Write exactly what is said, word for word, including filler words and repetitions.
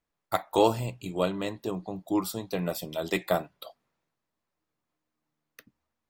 Acoge igualmente un concurso internacional de canto.